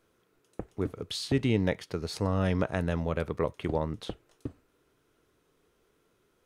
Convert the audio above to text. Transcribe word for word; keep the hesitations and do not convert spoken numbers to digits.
with obsidian next to the slime, and then whatever block you want.